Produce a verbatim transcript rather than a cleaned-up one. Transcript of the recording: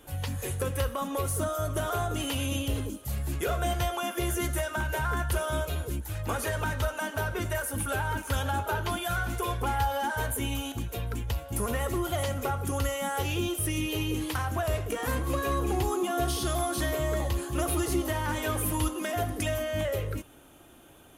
Quand t'es bon mot s'endormi, yo mené moi visiter Manhattan. Manger McDonald's, babiter sous flat, n'a pas New York tout paradis. Tourner boulem, bab tourner à ici. Après quelques mois, moun yo changé. Le frigidaire yon fout mettre clé.